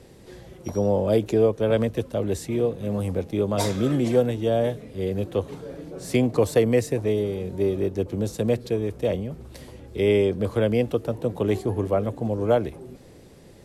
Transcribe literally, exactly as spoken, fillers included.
Y como ahí quedó claramente establecido, hemos invertido más de mil millones ya en estos cinco o seis meses de, de, de, del primer semestre de este año, eh, mejoramientos tanto en colegios urbanos como rurales.